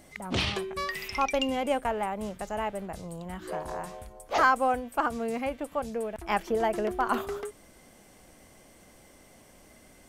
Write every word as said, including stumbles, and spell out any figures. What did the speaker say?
ดำมากพอเป็นเนื้อเดียวกันแล้วนี่ก็จะได้เป็นแบบนี้นะคะทาบนฝ่ามือให้ทุกคนดูนะแอบคิดอะไรกันหรือเปล่า